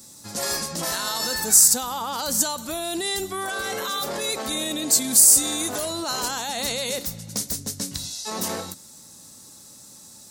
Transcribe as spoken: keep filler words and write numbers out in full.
Now that the stars are burning bright, I'm beginning to see the light.